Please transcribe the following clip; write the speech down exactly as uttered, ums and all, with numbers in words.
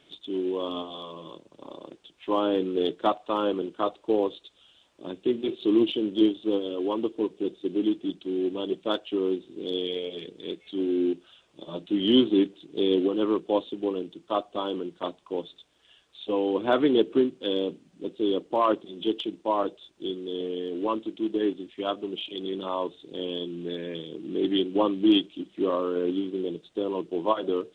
to uh, uh, to try and uh, cut time and cut cost. I think this solution gives uh, wonderful flexibility to manufacturers uh, to uh, to use it uh, whenever possible and to cut time and cut cost. So having a print, uh, let's say a part, injection part in uh, one to two days if you have the machine in-house, and uh, maybe in one week if you are uh, using an external provider,